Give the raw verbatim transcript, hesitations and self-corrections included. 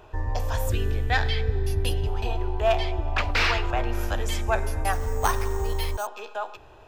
If I speed it up, think you handle that. You ain't ready for this work now. Why can we go it go?